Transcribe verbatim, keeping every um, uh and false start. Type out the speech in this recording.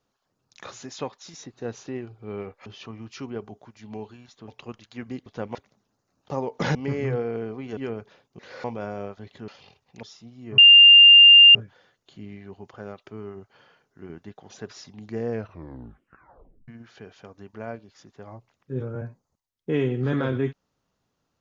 Quand c'est sorti, c'était assez euh, sur YouTube, il y a beaucoup d'humoristes, entre guillemets, notamment. Pardon. Mais euh, oui, euh, notamment, bah, avec le aussi euh, qui reprennent un peu le, des concepts similaires, faire, faire des blagues, et cetera. C'est vrai. Et même avec